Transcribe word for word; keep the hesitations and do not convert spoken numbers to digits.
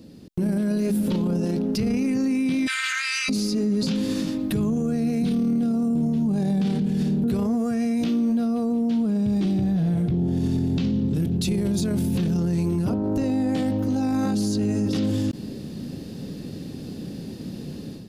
Early for the daily races, going nowhere, going nowhere. Their tears are filling up their glasses.